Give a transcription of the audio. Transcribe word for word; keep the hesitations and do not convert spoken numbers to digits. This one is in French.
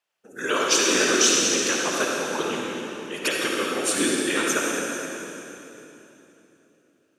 Leur généalogie n'est qu'un parfaitement connue, mais quelque peu confuse et incertaine.